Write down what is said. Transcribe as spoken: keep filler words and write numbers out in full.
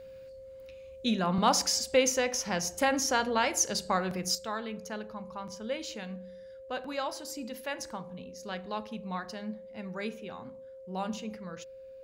Elon Musk's SpaceX has ten satellites as part of its Starlink telecom constellation, but we also see defense companies like Lockheed Martin and Raytheon launching commercial